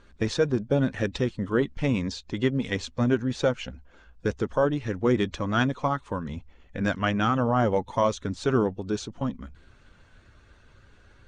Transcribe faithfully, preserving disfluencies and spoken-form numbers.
They said that Bennett had taken great pains to give me a splendid reception, that the party had waited till nine o'clock for me, and that my non-arrival caused considerable disappointment.